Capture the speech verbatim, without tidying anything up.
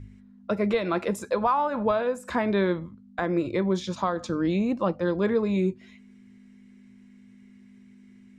like, again, like, it's, while it was kind of, I mean, it was just hard to read, like, they're literally